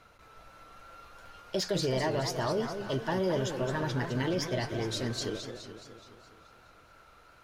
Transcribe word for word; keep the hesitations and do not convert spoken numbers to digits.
Es considerado hasta hoy el padre de los programas matinales de la televisión chilena.